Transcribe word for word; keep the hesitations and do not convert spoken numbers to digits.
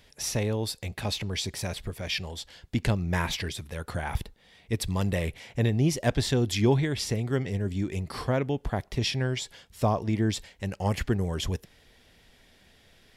Sales and customer success professionals become masters of their craft. It's Monday, and in these episodes, you'll hear Sangram interview incredible practitioners, thought leaders, and entrepreneurs with